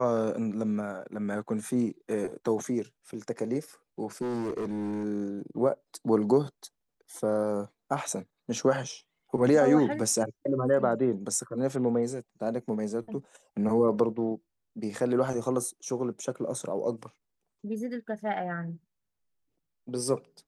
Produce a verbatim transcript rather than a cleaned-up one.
آه، إن لما لما يكون في آه، توفير في التكاليف وفي الوقت والجهد فأحسن، مش وحش. هو ليه بص هو عيوب حلو. بس هنتكلم عليها مم. بعدين، بس خلينا في المميزات. انت عندك مميزاته ان هو برضو بيخلي الواحد يخلص شغل بشكل اسرع واكبر. بيزيد الكفاءة يعني. بالظبط.